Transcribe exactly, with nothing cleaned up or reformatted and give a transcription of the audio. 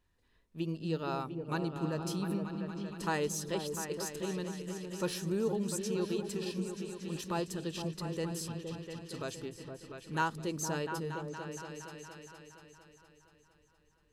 Wegen ihrer manipulativen, teils rechtsextremen, verschwörungstheoretischen und spalterischen Tendenzen, zum Beispiel Nachdenkseite,